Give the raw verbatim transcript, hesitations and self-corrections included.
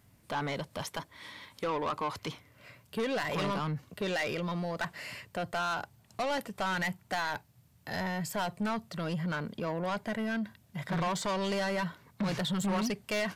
tämä meidät tästä joulua kohti. Kyllä, ilman, kyllä ilman muuta. Tota, oletetaan, että äh, sä oot nauttinut ihanan jouluaterian, ehkä mm. rosollia ja muita sun suosikkeja.